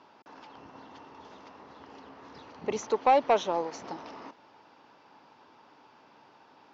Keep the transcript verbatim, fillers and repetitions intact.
Приступай, пожалуйста.